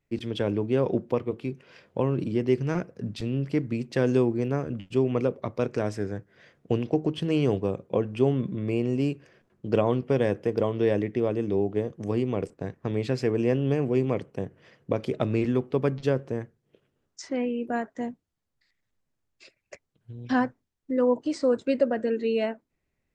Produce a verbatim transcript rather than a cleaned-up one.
बीच में चालू हो गया ऊपर, क्योंकि और ये देखना जिनके बीच चालू होगी ना, जो मतलब अपर क्लासेस हैं उनको कुछ नहीं होगा, और जो मेनली ग्राउंड पे रहते हैं, ग्राउंड रियलिटी वाले लोग हैं, वही मरते हैं हमेशा, सिविलियन में वही मरते हैं, बाकी अमीर लोग तो बच जाते हैं। सही बात है। हम्म। हाँ, लोगों की सोच भी तो बदल रही है।